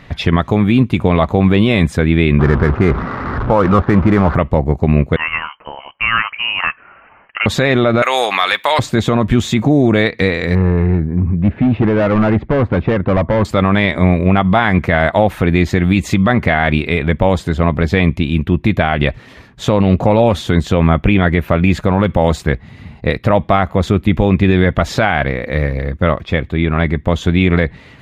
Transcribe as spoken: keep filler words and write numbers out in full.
ma convinti con la convenienza di vendere, perché poi lo sentiremo fra poco comunque. Rosella da Roma, le poste sono più sicure? È difficile dare una risposta, certo la posta non è una banca, offre dei servizi bancari e le poste sono presenti in tutta Italia, sono un colosso, insomma, prima che falliscono le poste eh, troppa acqua sotto i ponti deve passare, eh, però certo io non è che posso dirle